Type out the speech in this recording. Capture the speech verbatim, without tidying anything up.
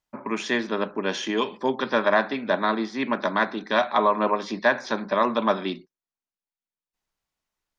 El procés de depuració fou catedràtic d'anàlisi matemàtica a la Universitat Central de Madrid.